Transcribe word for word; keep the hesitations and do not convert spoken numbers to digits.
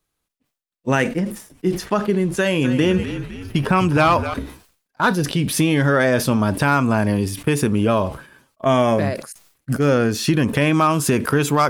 Like it's it's fucking insane. Then she comes out. I just keep seeing her ass on my timeline and it's pissing me off. Um, Facts. Cause she done came out and said Chris Rock